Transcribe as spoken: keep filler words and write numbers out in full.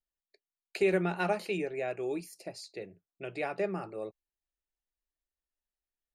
Ceir yma aralleiriad o wyth testun, nodiadau manwl